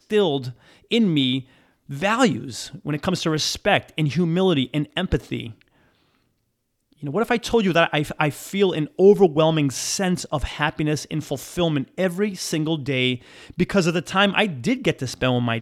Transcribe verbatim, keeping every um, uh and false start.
instilled in me values when it comes to respect and humility and empathy. You know, what if I told you that I, I feel an overwhelming sense of happiness and fulfillment every single day because of the time I did get to spend with my